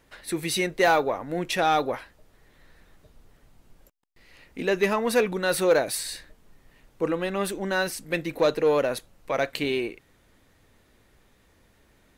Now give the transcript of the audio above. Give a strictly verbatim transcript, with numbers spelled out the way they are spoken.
Suficiente agua, mucha agua. Y las dejamos algunas horas, por lo menos unas veinticuatro horas, para que